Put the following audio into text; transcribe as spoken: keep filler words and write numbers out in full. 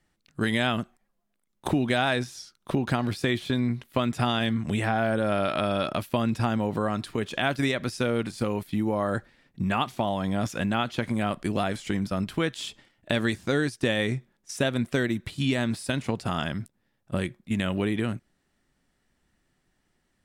Ring Out. Cool guys, cool conversation, fun time. We had a, a, a fun time over on Twitch after the episode. So if you are not following us and not checking out the live streams on Twitch every Thursday, seven thirty p.m. Central Time, like, you know, what are you doing?